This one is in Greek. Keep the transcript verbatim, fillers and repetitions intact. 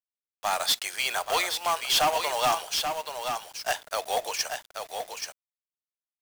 Παρασκευή είναι απόγευμα, Σάββατον ο γάμος. Ε, ο κόκκος, ε, ο κόκκος.